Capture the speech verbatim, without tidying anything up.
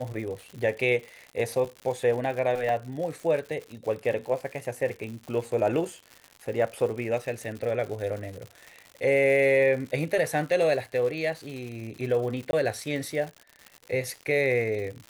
vivos, ya que eso posee una gravedad muy fuerte y cualquier cosa que se acerque, incluso la luz, sería absorbida hacia el centro del agujero negro. Eh, es interesante lo de las teorías y, y lo bonito de la ciencia es que